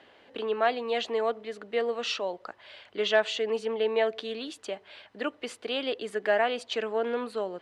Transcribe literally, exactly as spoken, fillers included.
принимали нежный отблеск белого шелка. Лежавшие на земле мелкие листья вдруг пестрели и загорались червонным золотом.